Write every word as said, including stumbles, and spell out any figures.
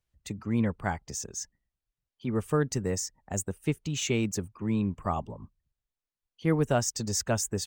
to greener practices. He referred to this as the Fifty Shades of Green problem. Here with us to discuss this